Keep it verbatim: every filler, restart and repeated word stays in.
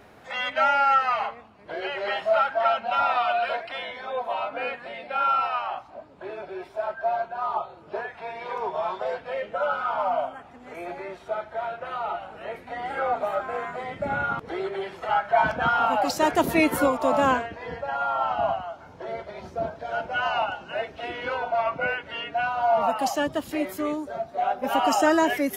בבקשה תפיצו, תודה. בבקשה תפיצו, בבקשה להפיץ.